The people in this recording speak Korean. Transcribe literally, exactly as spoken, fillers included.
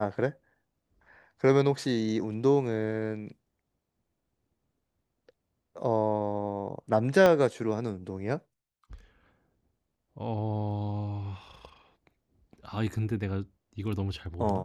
아, 그래? 그러면 혹시 이 운동은 어, 남자가 주로 하는 운동이야? 어, 아, 근데 내가 이걸 너무 잘 모르나? 어.